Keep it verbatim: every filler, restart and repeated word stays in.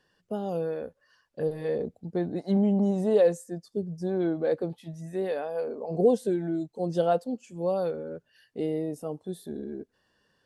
pas, heu heu, complè immunisée à ce truc de, bah, comme tu disais, heu, en gros, ce le «qu'en dira-t-on», tu vois? Heu et c'est un peu ce